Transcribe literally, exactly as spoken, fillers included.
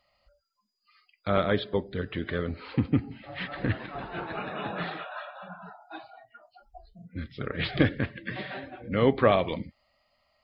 Uh, I spoke there too, Kevin. That's all right. No problem.